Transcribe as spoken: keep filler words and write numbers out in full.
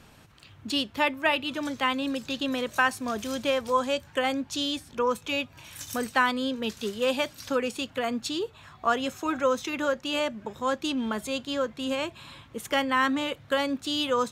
जी third variety जो मुल्तानी मिट्टी की मेरे पास मौजूद है वो है क्रंची रोस्टेड मुल्तानी मिट्टी। ये है थोड़ी सी क्रंची और ये फुल रोस्टेड होती है, बहुत ही मज़े की होती है। इसका नाम है क्रंची रोस्ट